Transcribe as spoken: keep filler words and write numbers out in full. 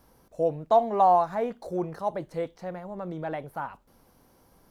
ผมต้องรอให้คุณเข้าไปเช็คใช่ไหมว่ามันมีแมลงสาบ